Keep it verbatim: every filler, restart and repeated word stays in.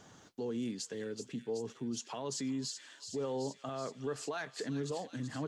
employees. They are the people whose policies will uh, reflect and result in how much